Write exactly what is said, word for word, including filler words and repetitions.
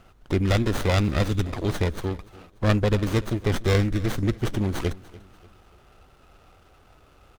Dem Landesherrn, also dem Großherzog, waren bei der Besetzung der Stellen gewisse Mitbestimmungsrechte